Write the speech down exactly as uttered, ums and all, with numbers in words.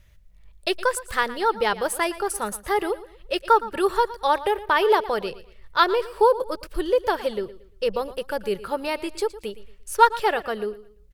ଏକ ସ୍ଥାନୀୟ ବ୍ୟାବସାୟିକ ସଂସ୍ଥାରୁ ଏକ ବୃହତ୍ ଅର୍ଡର ପାଇଲା ପରେ, ଆମେ ଖୁବ୍ ଉତ୍‌ଫୁଲ୍ଲିତ ହେଲୁ ଏବଂ ଏକ ଦୀର୍ଘମିଆଦୀ ଚୁକ୍ତି ସ୍ୱାକ୍ଷର କଲୁ।